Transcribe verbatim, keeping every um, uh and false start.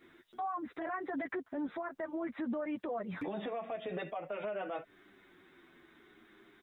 Nu am speranță decât în foarte mulți doritori. Cum se va face departajarea dacă